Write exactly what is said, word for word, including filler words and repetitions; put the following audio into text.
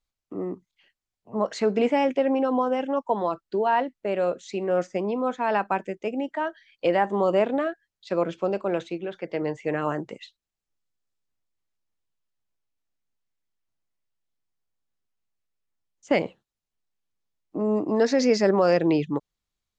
se utiliza el término moderno como actual, pero si nos ceñimos a la parte técnica, edad moderna se corresponde con los siglos que te he mencionado antes. Sí, no sé si es el modernismo.